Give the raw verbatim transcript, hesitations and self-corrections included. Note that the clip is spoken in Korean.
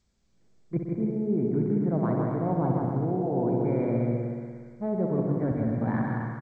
그치. 요즘 들어 많이 들어가지고 이제 사회적으로 문제가 되는 거야.